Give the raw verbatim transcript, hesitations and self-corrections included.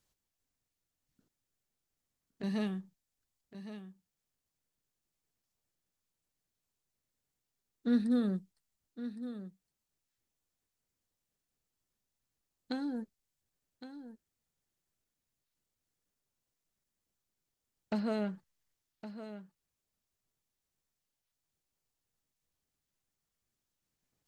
Aham, aham. Uhum, uhum. Ah, ah, aham, aham.